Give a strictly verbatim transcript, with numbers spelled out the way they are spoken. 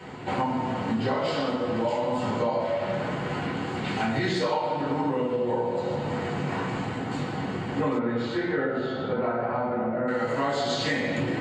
conjunction of the elements of God. And He's the ultimate ruler of the world. One of the speakers that I have in America, Christ is King.